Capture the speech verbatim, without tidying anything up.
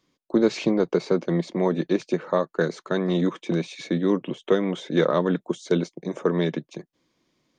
Kuidas hindate seda, mismoodi Eesti H K S C A N-i juhtide sisejuurdlus toimus ja avalikkust sellest informeeriti?